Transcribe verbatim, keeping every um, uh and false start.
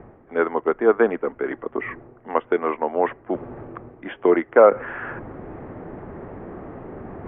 Η Νέα Δημοκρατία δεν ήταν περίπατος. Είμαστε ένας νομός που ιστορικά